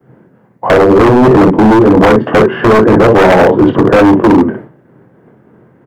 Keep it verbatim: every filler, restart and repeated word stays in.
while a lady in a blue and white striped shirt and overalls is preparing food.